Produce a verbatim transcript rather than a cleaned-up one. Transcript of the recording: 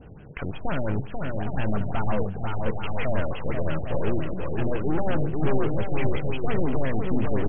concern and about the care for their employees. And it led to a series of certain guarantees we